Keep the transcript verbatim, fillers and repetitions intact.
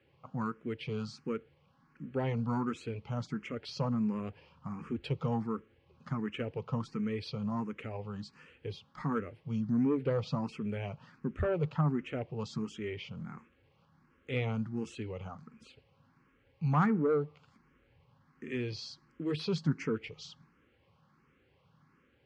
Network, which is what Brian Broderson, Pastor Chuck's son-in-law, uh, who took over Calvary Chapel, Costa Mesa, and all the Calvaries, is part of. We removed ourselves from that. We're part of the Calvary Chapel Association now, and we'll see what happens. My work is, we're sister churches.